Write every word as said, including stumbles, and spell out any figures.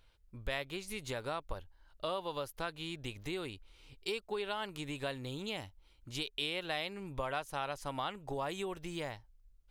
Baggage दी जगह पर अव्यवस्था गी दिखदे होई, एह् कोई र्‌हानगी दी गल्ल नेईं ऐ जे एयरलाइन बड़ा सारा समान गोआई ओड़दी ऐ।